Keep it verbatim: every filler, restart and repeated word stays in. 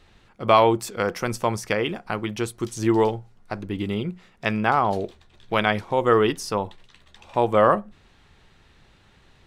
About uh, transform scale, I will just put zero at the beginning. And now when I hover it, so hover,